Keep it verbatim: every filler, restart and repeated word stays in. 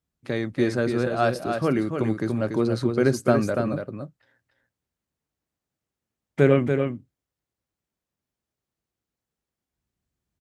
que ahí Que ahí empieza eso de, empieza eso ah, de, esto es ah, esto es Hollywood, como Hollywood, que es como una que es cosa una cosa súper súper estándar, ¿no? estándar, ¿no? Pero, Pero, pero